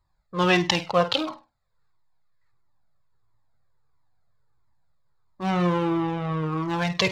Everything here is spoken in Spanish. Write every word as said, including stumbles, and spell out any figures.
noventa y cuatro. Mm, noventa y